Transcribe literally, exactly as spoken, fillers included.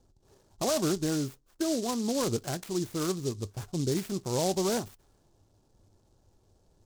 However, there is still one more that actually serves as the foundation for all the rest.